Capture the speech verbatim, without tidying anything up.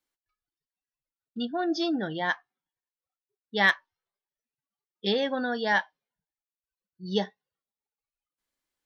日本人のや、や、英語のや、や。